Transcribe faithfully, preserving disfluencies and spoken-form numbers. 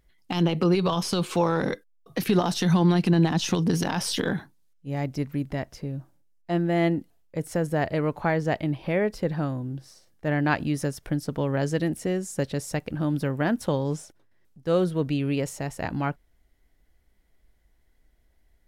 And I believe also for if you lost your home, like in a natural disaster. Yeah, I did read that too. And then it says that it requires that inherited homes that are not used as principal residences, such as second homes or rentals, those will be reassessed at market.